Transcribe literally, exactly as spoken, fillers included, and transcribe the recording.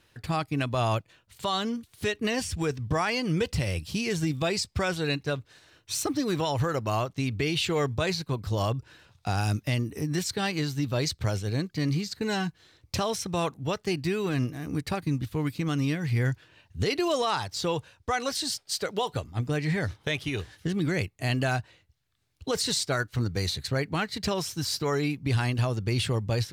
We're talking about fun fitness with Brian Mittag. He is the vice president of something we've all heard about, the Bayshore Bicycle Club. Um, and this guy is the vice president, and he's going to tell us about what they do. And, and we're talking before we came on the air here. They do a lot. So, Brian, let's just start. Welcome. I'm glad you're here. Thank you. This is going to be great. And uh, let's just start from the basics, right? Why don't you tell us the story behind how the Bayshore